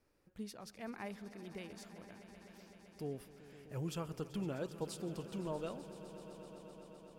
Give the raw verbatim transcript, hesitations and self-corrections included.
Please Ask M eigenlijk een idee is geworden. Tof. En hoe zag het er toen uit? Wat stond er toen al wel?